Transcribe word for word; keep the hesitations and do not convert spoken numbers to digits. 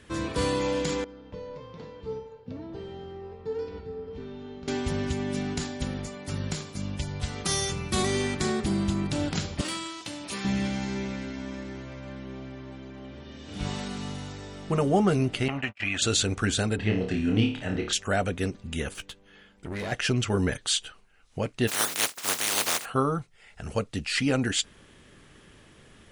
When a woman came to Jesus and presented him with a unique and extravagant gift, the reactions were mixed. What did her gift reveal about her, and what did she understand?